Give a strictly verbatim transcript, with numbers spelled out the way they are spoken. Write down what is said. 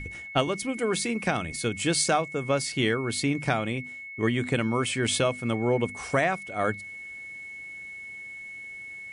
Uh, let's move to Racine County. So just south of us here, Racine County, where you can immerse yourself in the world of craft art.